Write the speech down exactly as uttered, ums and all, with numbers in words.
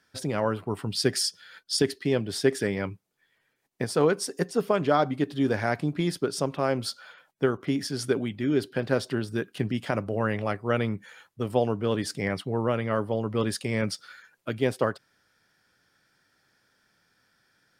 testing hours were from six p.m. to six a.m. And so it's it's a fun job. You get to do the hacking piece, but sometimes there are pieces that we do as pen testers that can be kind of boring, like running the vulnerability scans. We're running our vulnerability scans against our